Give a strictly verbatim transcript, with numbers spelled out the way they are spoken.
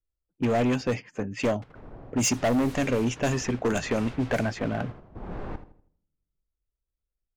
y varios de extensión, principalmente en revistas de circulación internacional.